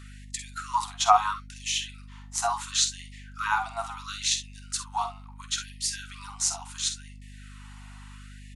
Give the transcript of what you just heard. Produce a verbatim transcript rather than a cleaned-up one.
Due to goals which I am pushing selfishly, I have another relation into one which I am serving unselfishly.